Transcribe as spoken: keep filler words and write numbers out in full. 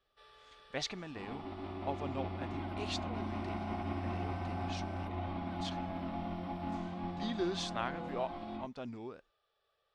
Hvad skal man lave, og hvornår er det ekstraordinært at lave denne superheltefilm? Ligeledes snakker vi om, om der er noget